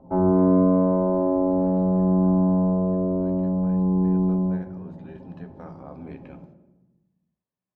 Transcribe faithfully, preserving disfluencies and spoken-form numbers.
Auslösende Parameter.